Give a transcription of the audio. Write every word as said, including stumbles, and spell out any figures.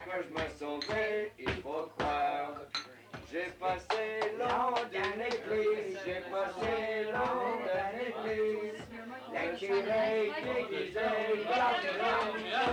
Que je me sauvais, il faut croire. J'ai passé long d'une église, j'ai passé long d'une église. Le curé qui disait,